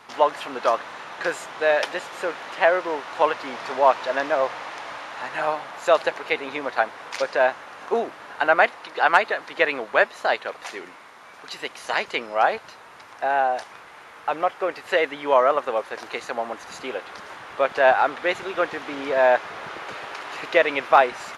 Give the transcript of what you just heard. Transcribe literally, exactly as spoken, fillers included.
vlogs from the dog, because they're just so terrible quality to watch. And I know, I know, self-deprecating humor time. But uh, ooh, and I might, I might be getting a website up soon, which is exciting, right? Uh, I'm not going to say the U R L of the website in case someone wants to steal it, but uh, I'm basically going to be uh, getting advice